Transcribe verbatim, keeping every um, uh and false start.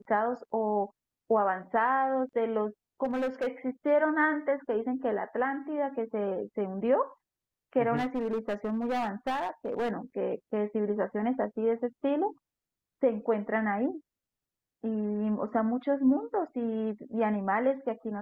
o, o avanzados, de los como los que existieron antes, que dicen que la Atlántida que se, se hundió, que era uh-huh. una civilización muy avanzada, que bueno, que, que civilizaciones así de ese estilo se encuentran ahí. Y, o sea, muchos mundos y, y animales que aquí no